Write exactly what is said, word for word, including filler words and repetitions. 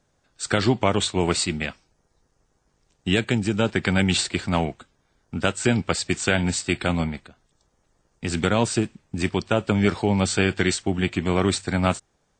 Скажу пару слов о себе. Я кандидат экономических наук, доцент по специальности экономика. Избирался депутатом Верховного Совета Республики Беларусь тринадцатого